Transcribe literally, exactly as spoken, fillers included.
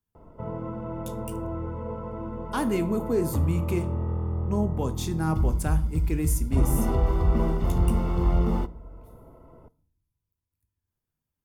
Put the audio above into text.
A na-enwekwa ezumike n'ụbọchị na-abọta ekeresimesi.